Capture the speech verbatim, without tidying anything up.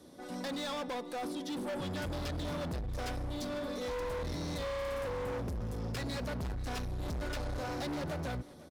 Any hour about Suji for we can be any hour tata. Any other tata, any other tata.